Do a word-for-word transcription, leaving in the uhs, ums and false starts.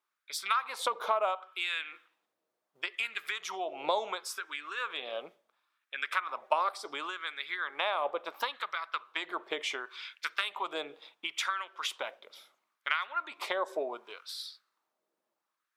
is to not get so caught up in the individual moments that we live in, in the kind of the box that we live in, the here and now, but to think about the bigger picture, to think with an eternal perspective. And I want to be careful with this.